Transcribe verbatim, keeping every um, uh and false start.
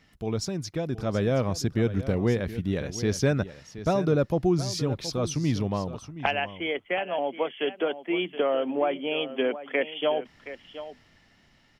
pour le syndicat des travailleurs en C P E de l'Outaouais affilié à la C S N, parle de la proposition qui sera soumise aux membres. À la C S N, on va se doter d'un moyen de pression